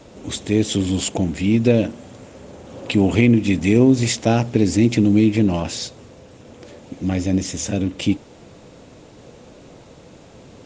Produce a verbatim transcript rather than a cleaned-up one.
Os textos nos convidam que o reino de Deus está presente no meio de nós, mas é necessário que